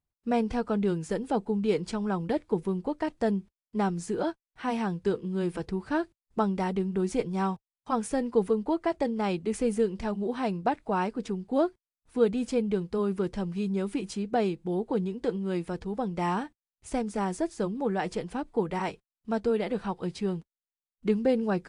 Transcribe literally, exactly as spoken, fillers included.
Men theo con đường dẫn vào cung điện trong lòng đất của vương quốc Cát Tân, nằm giữa hai hàng tượng người và thú khác, bằng đá đứng đối diện nhau. Hoàng sân của vương quốc Cát Tân này được xây dựng theo ngũ hành bát quái của Trung Quốc. Vừa đi trên đường tôi vừa thầm ghi nhớ vị trí bày bố của những tượng người và thú bằng đá, xem ra rất giống một loại trận pháp cổ đại mà tôi đã được học ở trường. Đứng bên ngoài